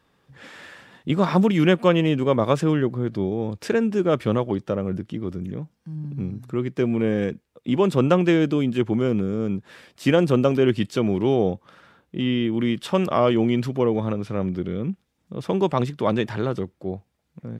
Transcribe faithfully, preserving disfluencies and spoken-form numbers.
이거 아무리 윤핵관이니 누가 막아 세우려고 해도 트렌드가 변하고 있다는 걸 느끼거든요. 음. 음, 그렇기 때문에 이번 전당대회도 이제 보면은 지난 전당대회를 기점으로 이 우리 천아용인 후보라고 하는 사람들은 선거 방식도 완전히 달라졌고